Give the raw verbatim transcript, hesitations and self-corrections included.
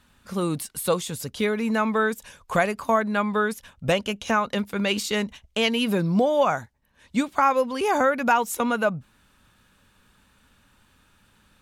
Includes social security numbers, credit card numbers, bank account information, and even more. You probably heard about some of the